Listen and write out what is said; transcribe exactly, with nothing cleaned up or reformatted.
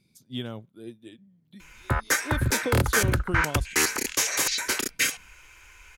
you know, if the Cold Stone Creamery